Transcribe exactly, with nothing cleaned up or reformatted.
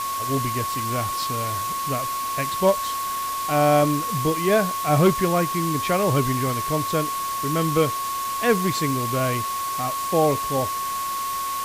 I will be getting that uh, that Xbox. Um, but yeah, I hope you're liking the channel, hope you're enjoying the content. Remember, every single day at four o'clock